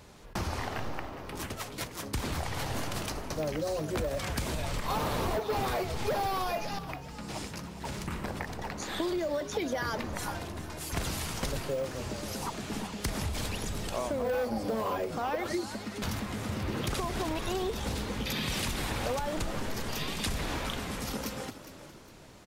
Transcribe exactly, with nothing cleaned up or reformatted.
No, you don't want to do that. Oh my god! Julio, what's your job? Oh, oh my cars? Cool for me.